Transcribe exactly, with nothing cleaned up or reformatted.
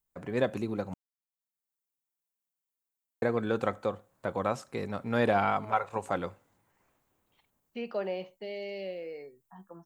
la primera película como era con el otro actor, ¿te acordás? Que no, no era Mark Ruffalo. Sí, con este, ay, ¿cómo